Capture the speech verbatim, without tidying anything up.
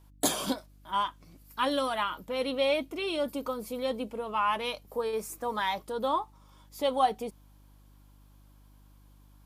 Ah, allora, per i vetri io ti consiglio di provare questo metodo. Se vuoi ti